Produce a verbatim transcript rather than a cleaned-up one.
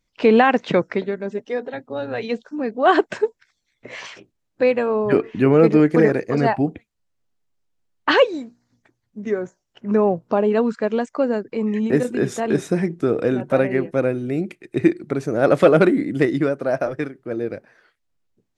que el archo, que yo no sé qué otra cosa, y es como, what? Pero, Yo, yo me lo pero, tuve que pero, leer o en sea, EPUB. ¡ay! Dios, no, para ir a buscar las cosas en libros Es, es digitales, exacto, el, una para que tragedia. para el link presionaba la palabra y le iba atrás a ver cuál era.